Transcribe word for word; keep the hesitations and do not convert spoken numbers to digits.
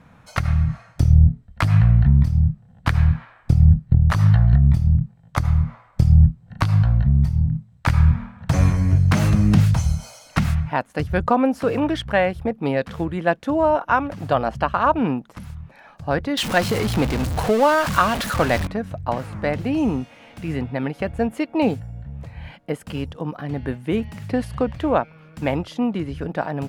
Herzlich willkommen zu Im Gespräch mit mir, Trudi Latour, am Donnerstagabend. Heute spreche ich mit dem Coa Art Collective aus Berlin. Die sind nämlich jetzt in Sydney. Es geht um eine bewegte Skulptur. Menschen, die sich unter einem